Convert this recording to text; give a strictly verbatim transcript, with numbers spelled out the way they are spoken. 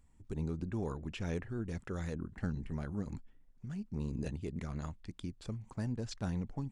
opening of the door, which I had heard after I had returned to my room, might mean that he had gone out to keep some clandestine appointment.